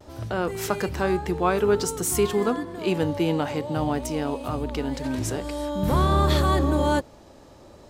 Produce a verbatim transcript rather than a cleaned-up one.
uh, whakatau te wairua just to settle them. Even then I had no idea I would get into music.